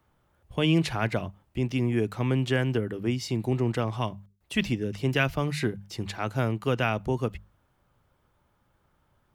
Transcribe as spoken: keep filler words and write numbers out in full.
欢迎查找并订阅 Common Gender 的微信公众账号，具体的添加方式请查看各大播客平台。